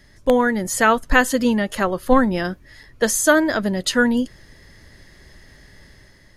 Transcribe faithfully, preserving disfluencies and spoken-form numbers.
Born in South Pasadena, California, the son of an attorney.